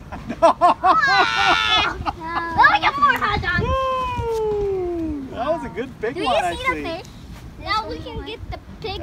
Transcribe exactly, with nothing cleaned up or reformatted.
No! Oh, get more hot dogs! That was a good big Do one, actually. Do you see the fish? Now we can get the pig